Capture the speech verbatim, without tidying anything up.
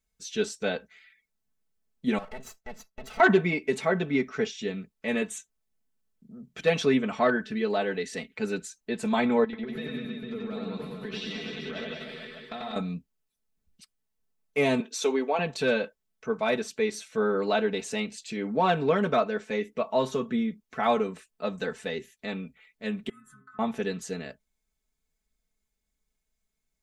It's just that, you know, it's it's it's hard to be it's hard to be a Christian, and it's potentially even harder to be a Latter-day Saint because it's it's a minority within the realm of Christianity, right? Um, and so we wanted to provide a space for Latter-day Saints to, one, learn about their faith, but also be proud of of their faith and and gain some confidence in it.